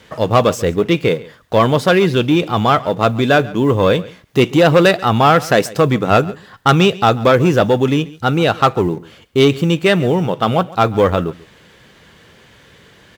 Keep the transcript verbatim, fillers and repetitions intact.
অভাৱ আছে গতিকে কৰ্মচাৰী যদি আমাৰ অভাৱবিলাক দূৰ হয় তেতিয়াহ'লে আমাৰ স্বাস্থ্য বিভাগ আমি আগবাঢ়ি যাব বুলি আমি আশা কৰোঁ এইখিনিকে মোৰ মতামত আগবঢ়ালোঁ